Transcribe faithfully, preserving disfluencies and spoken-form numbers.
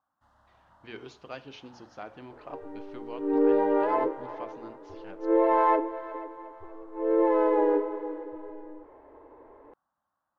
Wir österreichischen Sozialdemokraten befürworten einen modernen, umfassenden Sicherheitsbegriff.